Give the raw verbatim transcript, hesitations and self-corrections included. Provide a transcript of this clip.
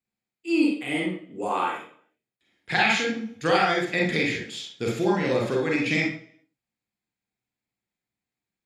E N Y. Passion, drive, and patience. The formula for winning championships.